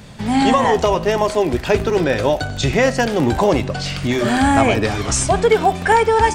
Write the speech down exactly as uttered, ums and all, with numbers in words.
ね、今の歌はテーマソングタイトル名を地平線の向こうにという名前であります。本当に北海道らし